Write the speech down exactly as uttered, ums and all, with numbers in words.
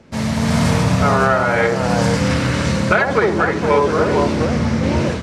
All right. It's actually pretty close range.